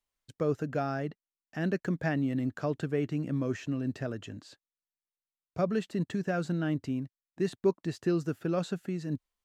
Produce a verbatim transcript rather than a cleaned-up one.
is both a guide and a companion in cultivating emotional intelligence. Published in two thousand nineteen, this book distills the philosophies and